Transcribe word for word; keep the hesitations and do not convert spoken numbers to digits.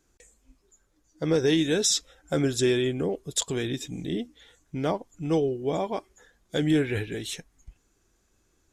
Ama d ayla-s am Lezzayer-inu d teqbaylit-nni neɣ n uɣewwaɣ am yir lehlak.